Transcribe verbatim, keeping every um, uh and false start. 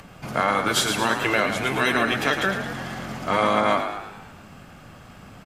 Uh, this is Rocky Mountain's new radar detector. Uh,